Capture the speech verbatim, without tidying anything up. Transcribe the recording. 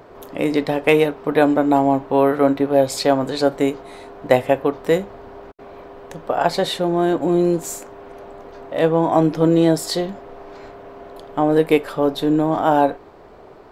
এই যে ঢাকা এয়ারপোর্টে আমরা নামার পর রন্টি ভাই আসছে আমাদের সাথে দেখা করতে। তো আসার সময় উইন্স এবং অন্থন নিয়ে আসছে আমাদেরকে খাওয়ার জন্য। আর